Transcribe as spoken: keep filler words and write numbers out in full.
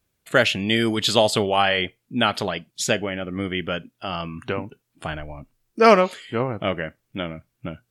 fresh and new, which is also why, not to like segue another movie, but um, don't. Fine, I won't. No, no, go ahead. Okay, no, no, no.